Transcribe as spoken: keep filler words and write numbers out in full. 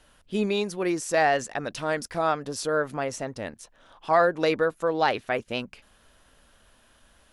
He means what he says, and the time's come to serve my sentence. Hard labor for life, I think.